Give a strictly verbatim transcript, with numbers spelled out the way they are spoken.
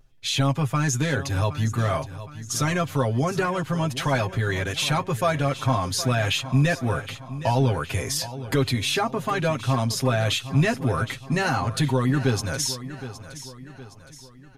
Shopify's there to help you grow. Sign up for a one dollar per month trial period at shopify.com slash network, all lowercase. Go to shopify.com slash network now to grow your business.